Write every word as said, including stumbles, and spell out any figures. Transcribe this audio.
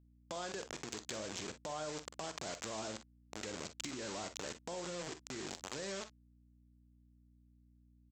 find it because it's going to the file iCloud Drive. I'll go to my Studio Live Today folder, which is there.